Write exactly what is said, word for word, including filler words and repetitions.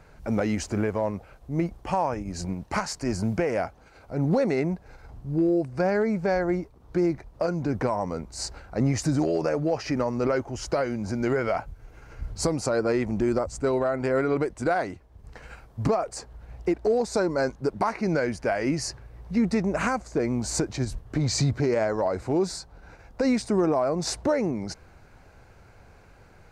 and they used to live on meat pies and pasties and beer. And women wore very, very big undergarments and used to do all their washing on the local stones in the river. Some say they even do that still around here a little bit today. But it also meant that back in those days, you didn't have things such as P C P air rifles. They used to rely on springs.